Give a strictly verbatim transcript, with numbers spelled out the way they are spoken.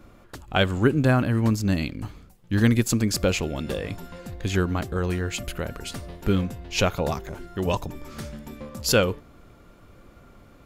I've written down everyone's name. You're going to get something special one day because you're my earlier subscribers. Boom. Shakalaka. You're welcome. So,